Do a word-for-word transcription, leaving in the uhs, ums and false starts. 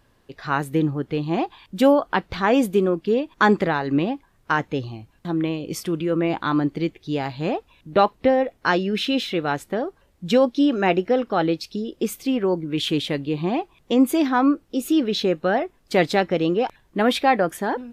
खास दिन होते हैं जो अट्ठाईस दिनों के अंतराल में आते हैं। हमने स्टूडियो में आमंत्रित किया है डॉक्टर आयुषी श्रीवास्तव, जो कि मेडिकल कॉलेज की स्त्री रोग विशेषज्ञ हैं। इनसे हम इसी विषय पर चर्चा करेंगे। नमस्कार डॉक्टर साहब।